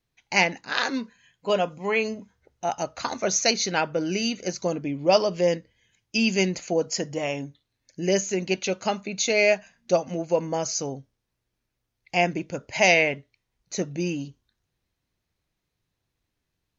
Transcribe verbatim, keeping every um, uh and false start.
And I'm going to bring a, a conversation I believe is going to be relevant even for today. Listen, get your comfy chair, don't move a muscle, and be prepared to be